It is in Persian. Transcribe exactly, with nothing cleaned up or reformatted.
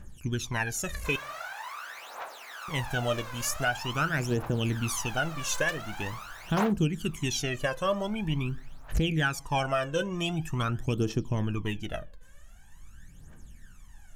روبش نرسه خیلی احتمال بیست نشدن از احتمال بیست شدن بیشتره دیگه. همونطوری که توی شرکت ها هم ما میبینیم خیلی از کارمندان نمیتونن پاداش کامل رو بگیرن.